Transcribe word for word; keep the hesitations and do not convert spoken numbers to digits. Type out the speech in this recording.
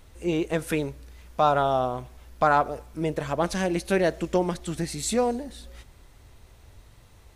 Y, en fin, para, para mientras avanzas en la historia, tú tomas tus decisiones